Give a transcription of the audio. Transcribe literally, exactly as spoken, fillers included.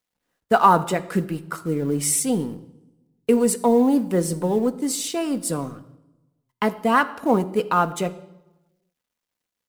The object could be clearly seen. It was only visible with his shades on. At that point, the object